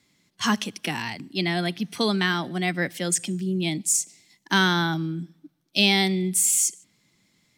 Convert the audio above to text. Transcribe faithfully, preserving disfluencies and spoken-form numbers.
pocket God, you know, like you pull him out whenever it feels convenient. Um, and